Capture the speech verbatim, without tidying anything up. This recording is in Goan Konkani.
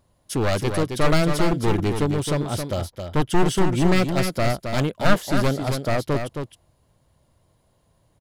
सुवातेचो चडांत चड गर्देचो मोसम आसता तो चडसो गिम्यात आसता आनी ऑफ सीझन आसता तो